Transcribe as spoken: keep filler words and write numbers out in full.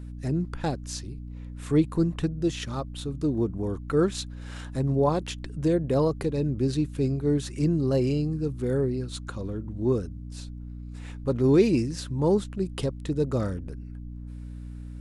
and Patsy frequented the shops of the woodworkers and watched their delicate and busy fingers inlaying the various colored woods. But Louise mostly kept to the garden.